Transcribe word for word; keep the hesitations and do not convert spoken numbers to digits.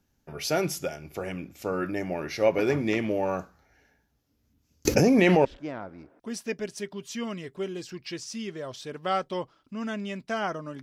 ever since then for him, for Namor to show up. I think Namor... I think Namor... Queste persecuzioni e quelle successive, ha osservato, non annientarono il